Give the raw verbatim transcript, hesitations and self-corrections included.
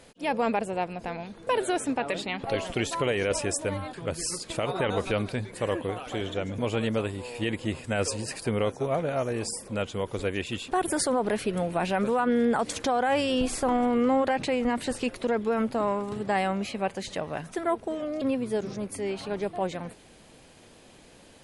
Ja byłam bardzo dawno temu. Bardzo sympatycznie. To już któryś z kolei raz jestem. Chyba czwarty albo piąty. Co roku przyjeżdżamy. Może nie ma takich wielkich nazwisk w tym roku, ale, ale jest na czym oko zawiesić. Bardzo są dobre filmy, uważam. Byłam od wczoraj i są, no raczej na wszystkich, które byłem, to wydają mi się wartościowe. W tym roku nie widzę różnicy, jeśli chodzi o poziom.